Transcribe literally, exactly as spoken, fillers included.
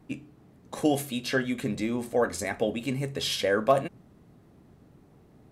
cool feature you can do. For example, we can hit the share button